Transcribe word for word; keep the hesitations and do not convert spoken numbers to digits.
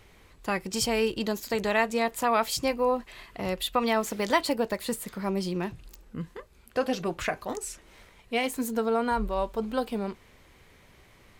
Tak, dzisiaj idąc tutaj do radia, cała w śniegu, e, przypomniałam sobie, dlaczego tak wszyscy kochamy zimę. Mhm. To też był przekąs. Ja jestem zadowolona, bo pod blokiem mam